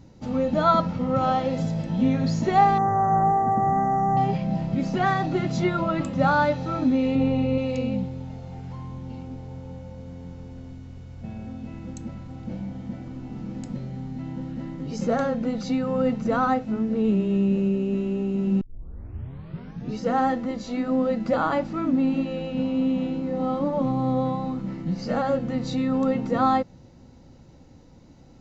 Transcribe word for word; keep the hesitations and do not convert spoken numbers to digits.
With a price, you say, you said that you would die for me. You said that you would die for me. You said that you would die for me. Oh, you said that you would die.